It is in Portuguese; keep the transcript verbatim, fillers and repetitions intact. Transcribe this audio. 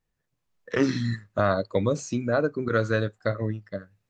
Ah, como assim? Nada com groselha ficar ruim, cara.